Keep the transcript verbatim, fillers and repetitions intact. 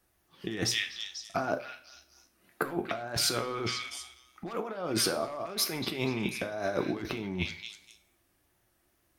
Yes. Uh, cool. Uh, so, what what I was uh, I was thinking, uh, working